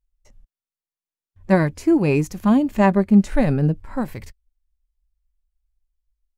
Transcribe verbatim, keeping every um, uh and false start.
There are two ways to find fabric and trim in the perfect